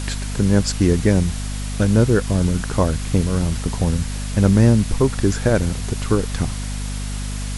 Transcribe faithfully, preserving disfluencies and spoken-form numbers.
to Nevsky again. Another armored car came around the corner, and a man poked his head out of the turret top.